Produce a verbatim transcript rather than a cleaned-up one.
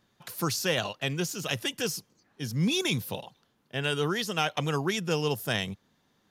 for sale. And this is, I think this is meaningful. And the reason I, I'm going to read the little thing.